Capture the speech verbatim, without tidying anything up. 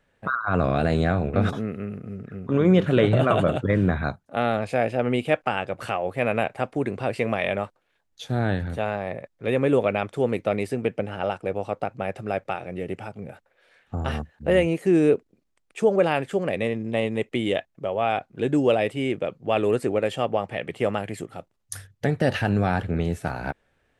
ป่าเหรออะไรเงี้ยผมก็ อืมอืมอืมอืมอืม มันไม่มีทะเลให้เราแบบเล่นนะครับ อ่าใช่ใช่มันมีแค่ป่ากับเขาแค่นั้นอะถ้าพูดถึงภาคเชียงใหม่อะเนาะใช่ครับใช่แล้วยังไม่รวมกับน้ำท่วมอีกตอนนี้ซึ่งเป็นปัญหาหลักเลยเพราะเขาตัดไม้ทำลายป่ากันเยอะที่ภาคเหนืออ๋อ่ะแล้วอย่างอ นี้คือช่วงเวลาช่วงไหนในในในปีอะแบบว่าฤดูอะไรที่แบบวาโลรู้สึกว่าจะชอบวางแผนไปเที่ยวมากที่สุดครับตั้งแต่ธันวาถึงเมษา